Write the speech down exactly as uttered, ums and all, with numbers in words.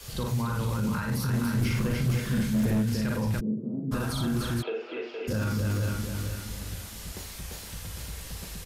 doch mal noch im Einzelnen sprechen, denn es gab auch dazu,